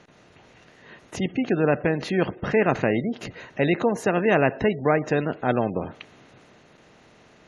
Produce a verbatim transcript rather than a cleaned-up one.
Typique de la peinture pré-raphaélique, elle est conservée à la Tate Britain à Londres.